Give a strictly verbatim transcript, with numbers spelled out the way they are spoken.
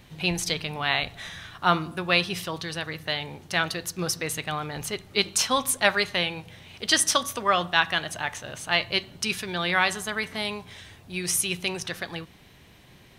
painstaking way. Um, the way he filters everything down to its most basic elements. It, it tilts everything, it just tilts the world back on its axis. I, it defamiliarizes everything. You see things differently.